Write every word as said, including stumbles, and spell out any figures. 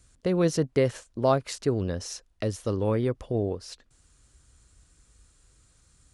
There was a death-like stillness as the lawyer paused.